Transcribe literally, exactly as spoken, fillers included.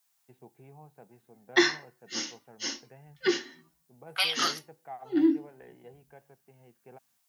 सुखी हों, सभी सुंदर हों और सभी पोषण मुक्त रहें। तो बस यही सब कामना केवल यही कर सकते हैं, इसके अलावा